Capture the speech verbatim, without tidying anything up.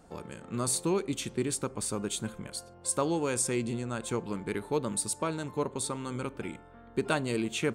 на сто и четыреста посадочных мест. Столовая соединена теплым переходом со спальным корпусом номер три. Питание лечеб